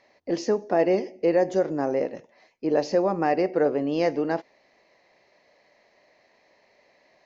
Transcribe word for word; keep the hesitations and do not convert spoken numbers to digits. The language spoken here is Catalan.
El seu pare era jornaler i la seva mare provenia d'una família de classe mitjana.